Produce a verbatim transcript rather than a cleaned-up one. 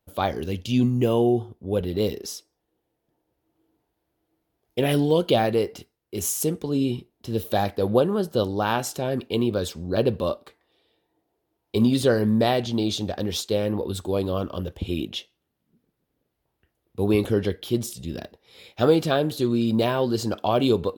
fire? Like, do you know what it is? And I look at it as simply to the fact that when was the last time any of us read a book and used our imagination to understand what was going on on the page? But we encourage our kids to do that. How many times do we now listen to audiobooks